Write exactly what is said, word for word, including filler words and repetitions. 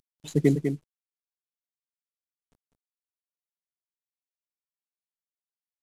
نفسك انت كده.